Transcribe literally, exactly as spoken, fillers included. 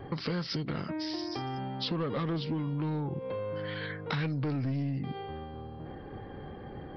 Confess in us so that others will know and believe